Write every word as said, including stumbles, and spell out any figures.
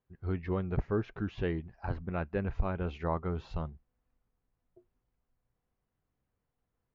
who joined the First Crusade, has been identified as Drogo's son.